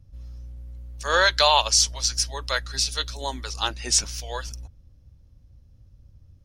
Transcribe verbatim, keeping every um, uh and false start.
Veraguas was explored by Christopher Columbus on his fourth voyage.